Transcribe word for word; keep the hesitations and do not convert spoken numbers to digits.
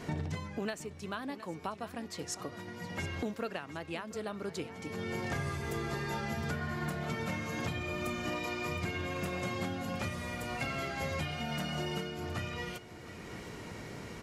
Una settimana con Papa Francesco. Un programma di Angela Ambrogetti.